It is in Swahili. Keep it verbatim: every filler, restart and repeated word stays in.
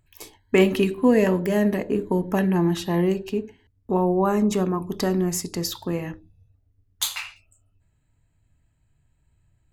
Benki Kuu ya Uganda iko upande wa mashariki wa uwanja wa makutano wa City Square.